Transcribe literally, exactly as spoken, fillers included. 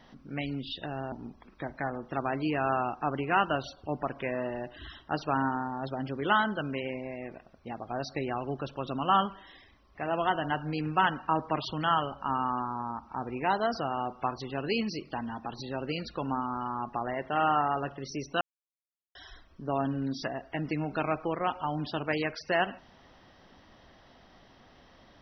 menys eh, que, que treballi a, a brigades o perquè es, va, es van jubilant. També hi ha vegades que hi ha algú que es posa malalt. Cada vegada ha anat minvant el personal a, a brigades, a Parcs i Jardins, i tant a Parcs i Jardins com a paleta, electricista. Doncs hem tingut que recórrer a un servei extern.